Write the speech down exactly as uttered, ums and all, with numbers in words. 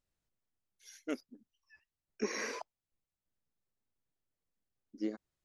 जी हाँ।